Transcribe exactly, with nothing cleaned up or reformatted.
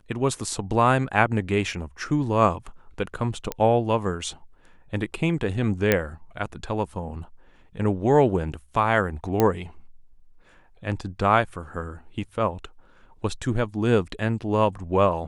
It was the sublime abnegation of true love that comes to all lovers, and it came to him there, at the telephone, in a whirlwind of fire and glory. And to die for her, he felt, was to have lived and loved well.